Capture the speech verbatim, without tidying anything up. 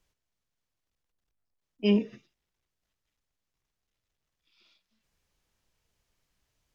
ايه.